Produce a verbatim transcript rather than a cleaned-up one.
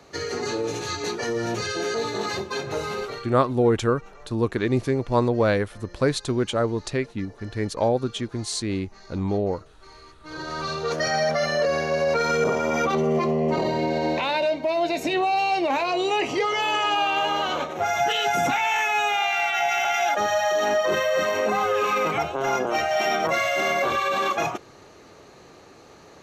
Do not loiter to look at anything upon the way, for the place to which I will take you contains all that you can see and more.